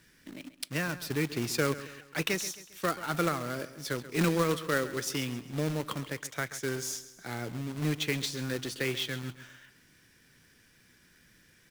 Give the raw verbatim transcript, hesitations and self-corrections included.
Yeah, absolutely. So I guess for Avalara, so in a world where we're seeing more and more complex taxes, uh, new changes in legislation,